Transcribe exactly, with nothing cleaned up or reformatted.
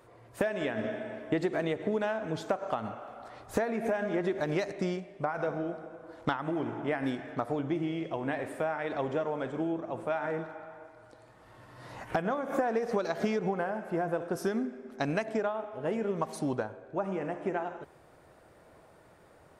ثانيا يجب أن يكون مشتقا. ثالثا يجب أن يأتي بعده معمول، يعني مفعول به أو نائب فاعل أو جار ومجرور أو فاعل. النوع الثالث والأخير هنا في هذا القسم النكرة غير المقصودة، وهي نكرة